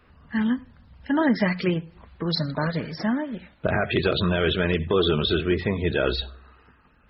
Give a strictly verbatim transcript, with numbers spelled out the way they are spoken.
Alan, you're not exactly bosom buddies, are you? Perhaps he doesn't know as many bosoms as we think he does.